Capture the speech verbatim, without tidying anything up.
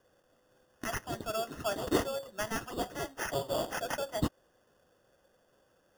از کنترل خارج شد و نهایتاً صدا شد.